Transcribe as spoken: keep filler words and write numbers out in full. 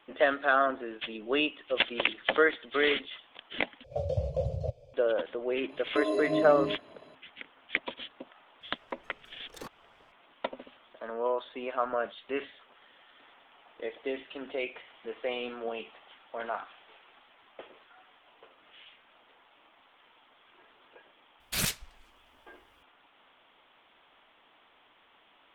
And ten pounds is the weight of the first bridge. The the weight the first bridge held. And we'll see how much this, if this can take the same weight or not.